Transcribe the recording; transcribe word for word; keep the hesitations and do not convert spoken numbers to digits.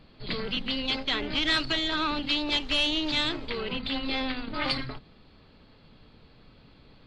गोरी दियां झांजरां बलाउंदियां गईयां गोरी दियां